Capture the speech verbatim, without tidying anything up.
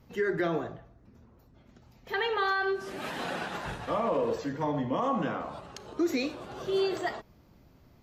you're going? Coming, Mom. Oh, so you're calling me Mom now? Who's he? He's